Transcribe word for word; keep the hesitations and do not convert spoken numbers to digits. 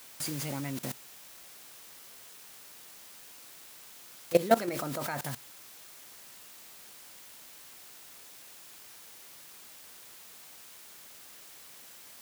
sinceramente. Es lo que me contó Cata.